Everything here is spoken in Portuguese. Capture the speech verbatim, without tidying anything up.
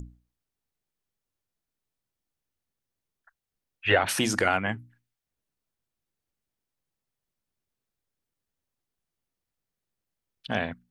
Já fisgar, né? É.